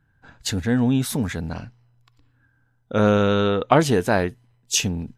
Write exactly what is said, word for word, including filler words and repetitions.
请神容易送神难。呃，而且在请